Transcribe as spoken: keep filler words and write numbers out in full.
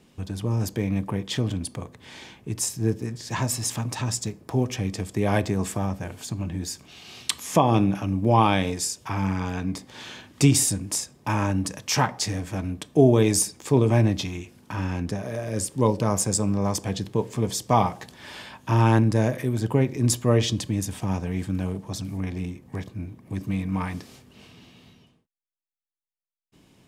But as well as being a great children's book, it's that it has this fantastic portrait of the ideal father, of someone who's fun and wise and decent and attractive and always full of energy. And uh, as Roald Dahl says on the last page of the book, full of spark. And uh, it was a great inspiration to me as a father, even though it wasn't really written with me in mind.